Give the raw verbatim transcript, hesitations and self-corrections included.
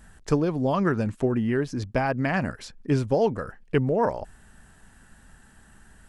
To live longer than forty years is bad manners, is vulgar, immoral.